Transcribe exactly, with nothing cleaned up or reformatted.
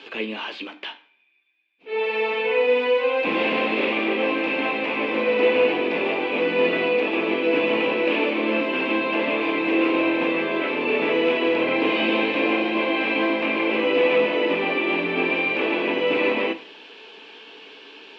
戦いが始まった。